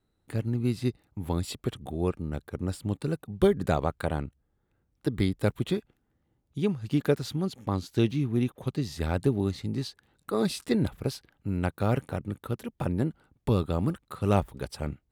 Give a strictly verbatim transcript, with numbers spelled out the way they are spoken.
کرنہٕ وِزِ وٲنسہ پیٹھ غور نہٕ کرنس متعلق بٔڈۍ دعوا کران تہٕ بیٚیہ طرفہٕ چھ یم حقیقتس منٛز پنژتأجی ؤری کھۄتہٕ زیادٕ وٲنسہ ہٕندس کٲنسہ تہ نفرس نکار کرنہٕ خٲطرٕ پننین پٲغامن خلاف گژھان۔